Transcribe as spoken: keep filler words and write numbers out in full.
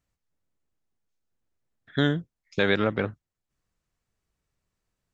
Mm, le vieron la pena.